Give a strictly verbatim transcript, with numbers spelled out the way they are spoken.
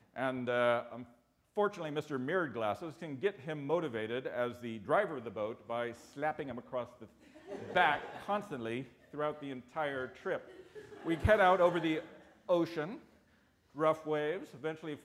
And uh, unfortunately, Mister Mirrored Glasses can get him motivated as the driver of the boat by slapping him across the back constantly throughout the entire trip. We head out over the ocean, rough waves, eventually